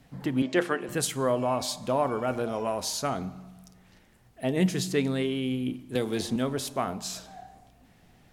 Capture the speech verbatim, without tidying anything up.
to be different if this were a lost daughter rather than a lost son. And interestingly, there was no response.